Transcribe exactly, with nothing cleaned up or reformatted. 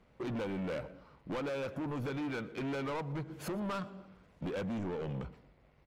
الا لله، ولا يكون ذليلا الا لربه ثم لابيه وامه.